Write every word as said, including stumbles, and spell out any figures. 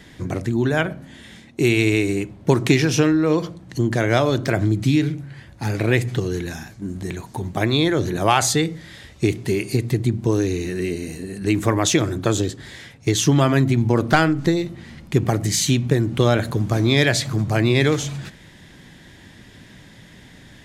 en particular, eh, porque ellos son los encargados de transmitir al resto de, la, de los compañeros de la base este, este tipo de, de, de información. Entonces, es sumamente importante que participen todas las compañeras y compañeros